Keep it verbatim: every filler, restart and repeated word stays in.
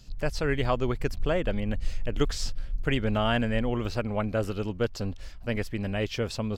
that's really how the wicket's played. I mean, it looks pretty benign, and then all of a sudden one does a little bit, and I think it's been the nature of some of